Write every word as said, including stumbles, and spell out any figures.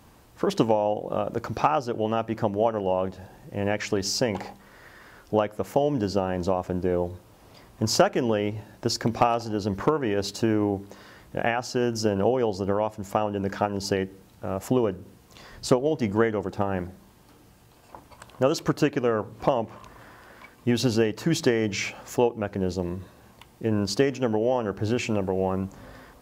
First of all, uh, the composite will not become waterlogged and actually sink like the foam designs often do. And secondly, this composite is impervious to acids and oils that are often found in the condensate uh, fluid, so it won't degrade over time. Now this particular pump uses a two-stage float mechanism. In stage number one, or position number one,